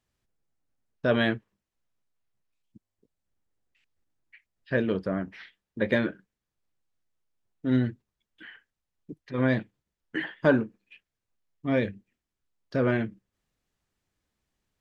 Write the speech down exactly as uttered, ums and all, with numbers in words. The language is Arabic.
تمام. حلو تمام. ده كان. امم. تمام. حلو. ايوه. تمام.